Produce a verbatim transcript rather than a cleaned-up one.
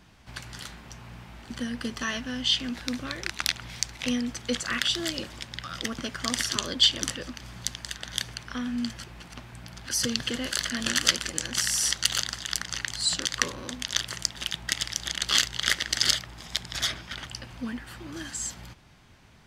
the Godiva shampoo bar, and it's actually what they call solid shampoo. Um, so you get it kind of like in this circle of wonderfulness.